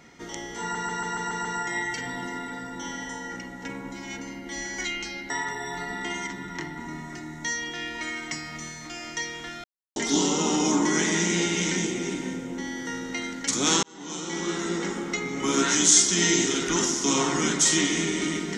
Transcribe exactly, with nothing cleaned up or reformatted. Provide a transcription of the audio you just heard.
Majesty and authority